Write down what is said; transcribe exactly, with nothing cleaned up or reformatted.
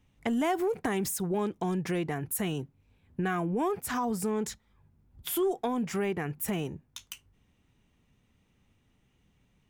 eleven times one hundred ten na one thousand two hundred ten.